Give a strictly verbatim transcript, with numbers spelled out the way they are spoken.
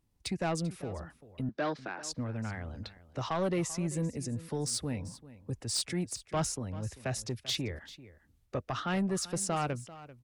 two thousand four, in Belfast, Northern Ireland, the holiday season is in full swing, with the streets bustling with festive cheer. But behind this facade of